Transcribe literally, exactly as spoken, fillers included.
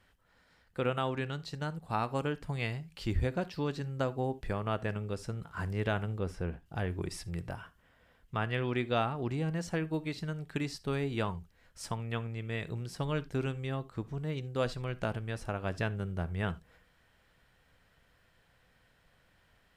그러나 우리는 지난 과거를 통해 기회가 주어진다고 변화되는 것은 아니라는 것을 알고 있습니다. 만일 우리가 우리 안에 살고 계시는 그리스도의 영, 성령님의 음성을 들으며 그분의 인도하심을 따르며 살아가지 않는다면